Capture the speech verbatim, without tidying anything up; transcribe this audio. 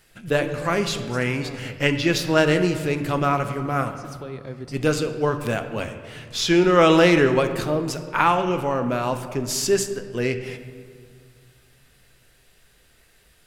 that Christ brings and just let anything come out of your mouth. It doesn't work that way. Sooner or later, what comes out of our mouth consistently